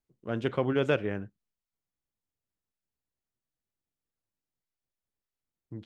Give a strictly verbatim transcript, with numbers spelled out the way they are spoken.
Bence kabul eder yani.